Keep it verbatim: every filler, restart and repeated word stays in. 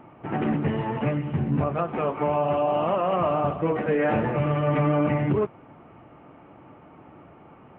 Makasaba ko kaya